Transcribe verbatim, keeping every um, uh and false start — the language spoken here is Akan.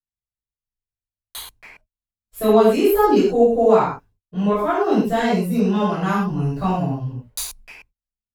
Sɛ wɔdze isa ne koko a, mbɔfra no ntaa ndzi mma wɔn ahom nka hɔn ho.